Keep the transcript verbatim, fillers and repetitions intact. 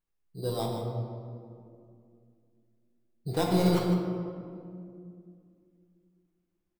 بمعنى، انت عارف ان انا